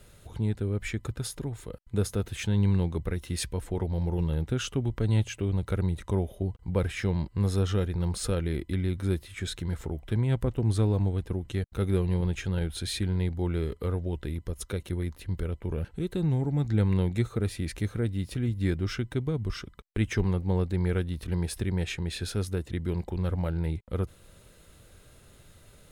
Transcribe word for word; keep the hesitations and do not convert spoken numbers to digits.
кухне это вообще катастрофа. Достаточно немного пройтись по форумам Рунета, чтобы понять, что накормить кроху борщом на зажаренном сале или экзотическими фруктами, а потом заламывать руки, когда у него начинаются сильные боли, рвота и подскакивает температура. Это норма для многих российских родителей, дедушек и бабушек. Причем над молодыми родителями, стремящимися создать ребенку нормальный рацион,